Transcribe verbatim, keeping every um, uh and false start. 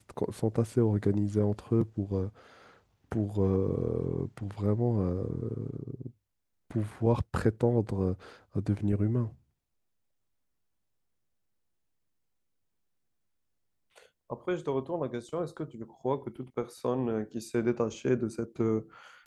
sont assez organisés entre eux pour, euh, pour, euh, pour vraiment euh, pouvoir prétendre à devenir humain. Après, je te retourne la question, est-ce que tu crois que toute personne euh, qui s'est détachée de cette, euh,